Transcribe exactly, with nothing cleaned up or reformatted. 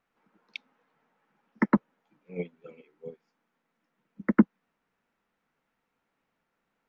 Muy young voice.